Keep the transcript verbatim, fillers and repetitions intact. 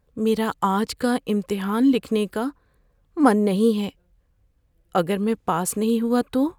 میرا آج کا امتحان لکھنے کا من نہیں ہے۔ اگر میں پاس نہیں ہوا تو؟